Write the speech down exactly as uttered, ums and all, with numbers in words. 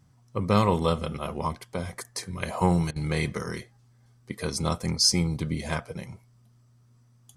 About eleven I walked back to my home in Maybury, because nothing seemed to be happening.